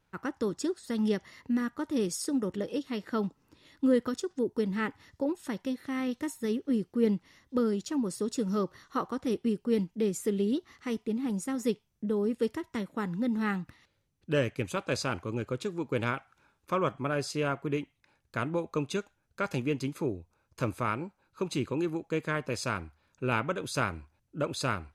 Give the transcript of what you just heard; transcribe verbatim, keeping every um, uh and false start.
hoặc các tổ chức doanh nghiệp mà có thể xung đột lợi ích hay không. Người có chức vụ quyền hạn cũng phải kê khai các giấy ủy quyền, bởi trong một số trường hợp họ có thể ủy quyền để xử lý hay tiến hành giao dịch đối với các tài khoản ngân hàng. Để kiểm soát tài sản của người có chức vụ quyền hạn, pháp luật Malaysia quy định cán bộ công chức, các thành viên chính phủ, thẩm phán không chỉ có nghĩa vụ kê khai tài sản là bất động sản, động sản,